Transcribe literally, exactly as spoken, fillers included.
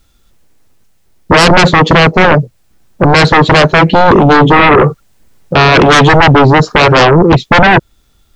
यार मैं सोच रहा था मैं सोच रहा था कि ये जो अ, ये जो मैं बिज़नेस कर रहा हूँ इसमें ना